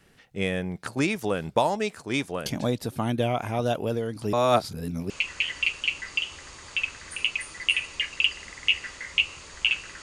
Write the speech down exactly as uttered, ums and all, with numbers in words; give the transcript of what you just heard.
in Cleveland, balmy Cleveland. Can't wait to find out how that weather in Cleveland is. Uh,